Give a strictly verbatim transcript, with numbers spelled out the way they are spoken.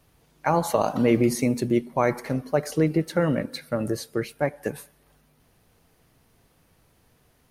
Alpha may be seen to be quite complexly determined from this perspective.